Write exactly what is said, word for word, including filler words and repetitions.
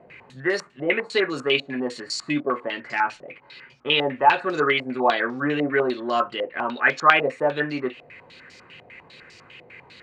this the image stabilization in this is super fantastic, and that's one of the reasons why I really, really loved it. Um, I tried a seventy to